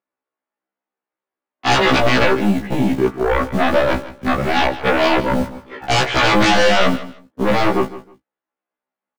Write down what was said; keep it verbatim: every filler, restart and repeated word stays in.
I've done another E P before, not a not an outfit album. Actually, on my uh, when I was a